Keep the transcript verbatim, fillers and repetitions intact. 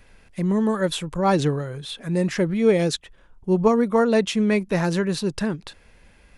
A murmur of surprise arose, and then Trabue asked, "Will Beauregard let you make the hazardous attempt?"